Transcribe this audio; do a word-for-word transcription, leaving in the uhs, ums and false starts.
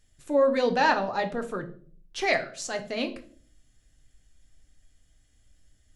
For a real battle, I'd prefer chairs, I think.